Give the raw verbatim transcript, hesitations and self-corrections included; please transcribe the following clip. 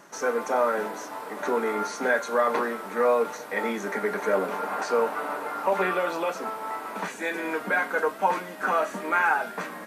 Seven times, including snatch, robbery, drugs, and he's a convicted felon. So hopefully he learns a lesson. Sitting in the back of the police car smiling.